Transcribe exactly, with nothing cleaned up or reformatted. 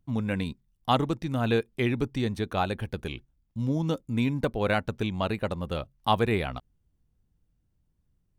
മുന്നണി അറുപത്തിനാല് എഴുപത്തിയഞ്ച് കാലഘട്ടത്തിൽ മൂന്ന് നീണ്ട പോരാട്ടത്തിൽ മറികടന്നത് അവരെയാണ്